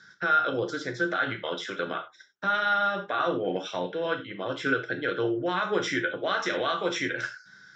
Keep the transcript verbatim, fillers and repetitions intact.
他我之前是打羽毛球的嘛，他把我好多羽毛球的朋友都挖过去了，挖角挖过去了。